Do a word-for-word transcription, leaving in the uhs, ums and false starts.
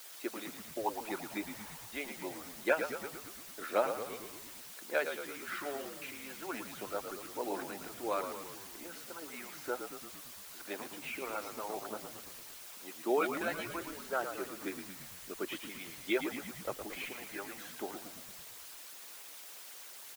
Все были отперты. День был ясный, жаркий. Князь перешел через улицу на противоположный тротуар и остановился, взглянуть еще раз на окна. Не только они были заперты, но почти везде были опущены белые сторы.